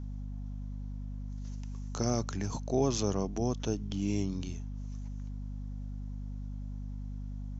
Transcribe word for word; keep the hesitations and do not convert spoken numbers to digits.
как легко заработать деньги